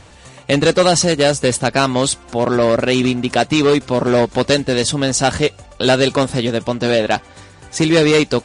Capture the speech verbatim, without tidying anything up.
Entre todas ellas destacamos, por lo reivindicativo y por lo potente de su mensaje, la del Concello de Pontevedra. Silvia Vieito,